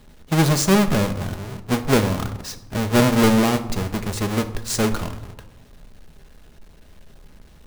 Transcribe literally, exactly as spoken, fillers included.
He was a silver-haired man with blue eyes, and Gwendolen liked him because he looked so kind.